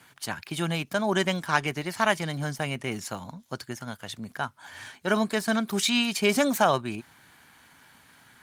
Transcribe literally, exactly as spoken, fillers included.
자, 기존에 있던 오래된 가게들이 사라지는 현상에 대해서 어떻게 생각하십니까? 여러분께서는 도시 재생 사업이